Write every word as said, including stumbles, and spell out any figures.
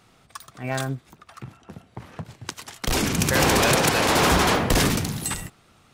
I got him.